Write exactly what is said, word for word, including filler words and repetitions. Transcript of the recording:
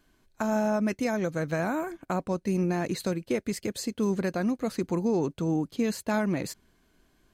Α, με τι άλλο βέβαια, από την ιστορική επίσκεψη του Βρετανού Πρωθυπουργού, του Keir Starmer,